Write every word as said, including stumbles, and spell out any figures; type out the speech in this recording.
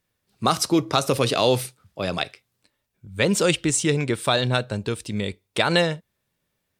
Macht's gut, passt auf euch auf, euer Mike. Wenn's euch bis hierhin gefallen hat, dann dürft ihr mir gerne